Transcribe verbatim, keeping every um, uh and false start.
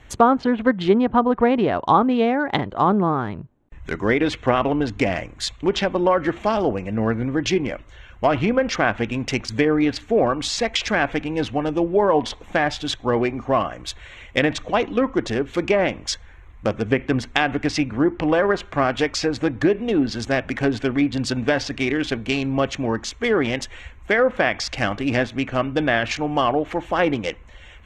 Sponsors Virginia Public Radio on the air and online. The greatest problem is gangs, which have a larger following in Northern Virginia. While human trafficking takes various forms, sex trafficking is one of the world's fastest growing crimes, and it's quite lucrative for gangs. But the victims advocacy group Polaris Project says the good news is that because the region's investigators have gained much more experience, Fairfax County has become the national model for fighting it.